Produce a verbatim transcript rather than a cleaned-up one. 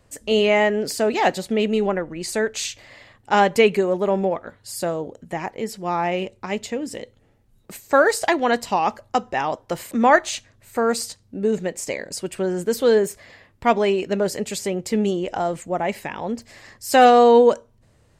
And so, yeah, it just made me want to research uh, Daegu a little more. So that is why I chose it. First, I want to talk about the March first movement stairs, which was, this was probably the most interesting to me of what I found. So